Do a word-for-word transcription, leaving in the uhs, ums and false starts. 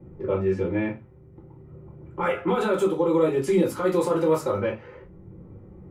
って感じですよね。はい。まあじゃあちょっとこれぐらいで次のやつ回答されてますからね。